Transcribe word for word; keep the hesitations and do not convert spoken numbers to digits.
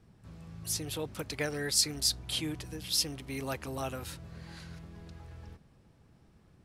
Seems well put together, seems cute. There seem to be like a lot of